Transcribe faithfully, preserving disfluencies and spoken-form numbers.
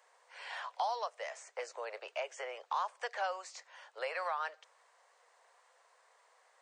All of this is going to be exiting off the coast later on